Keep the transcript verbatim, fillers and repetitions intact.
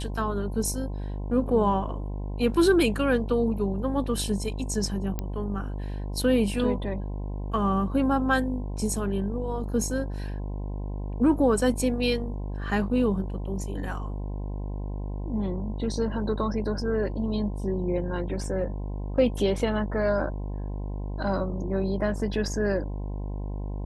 知道的。可是如果也不是每个人都有那么多时间一直参加活动嘛，所以就对对呃会慢慢减少联络。可是如果再见面，还会有很多东西聊。嗯，就是很多东西都是一面之缘了，就是会结下那个嗯友谊，但是就是